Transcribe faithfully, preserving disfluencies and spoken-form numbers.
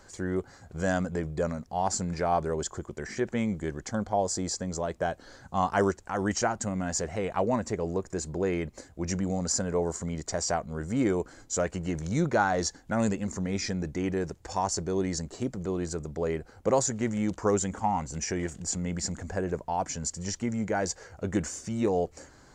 through them. They've done an awesome job. They're always quick with their shipping, good return policies, things like that. Uh, I, re I reached out to them and I said, hey, I want to take a look at this blade. Would you be willing to send it over for me to test out and review so I could give you guys not only the information, the data, the possibilities and capabilities of the blade, but also give you pros and cons and show you some maybe some competitive options to just give you guys a good feel